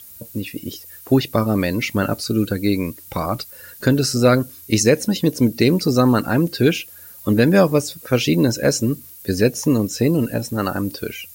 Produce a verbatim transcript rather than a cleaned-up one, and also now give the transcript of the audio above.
nicht wie ich. Furchtbarer Mensch, mein absoluter Gegenpart. Könntest du sagen, ich setze mich jetzt mit dem zusammen an einem Tisch und wenn wir auch was Verschiedenes essen, wir setzen uns hin und essen an einem Tisch.